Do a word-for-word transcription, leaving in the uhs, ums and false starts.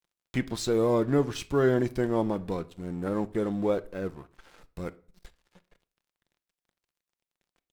people say, oh, I'd never spray anything on my buds, man. I don't get them wet ever. But